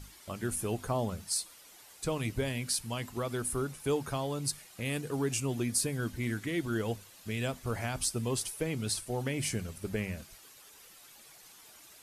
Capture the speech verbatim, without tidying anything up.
under Phil Collins. Tony Banks, Mike Rutherford, Phil Collins, and original lead singer Peter Gabriel made up perhaps the most famous formation of the band.